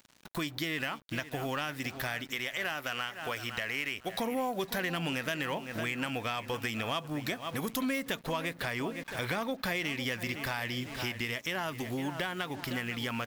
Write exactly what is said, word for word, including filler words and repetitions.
kuingirira na kuhura thirikari iria irathana kwa ihinda riri. Gukorwo gutari na mung'ethaniro wina mugambo thiini wa bunge ni gutumite kwage kayu ga gukairiria thirikari hindi iria irathugunda na gukinyaniria